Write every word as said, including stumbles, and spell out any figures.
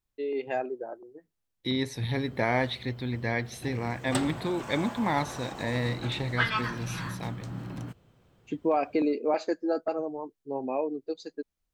de realidade, né? Isso, realidade, criatividade, sei lá. É muito, é muito massa é, enxergar as coisas assim, sabe? Tipo, aquele. Eu acho que atividade paranormal, normal, não tenho certeza.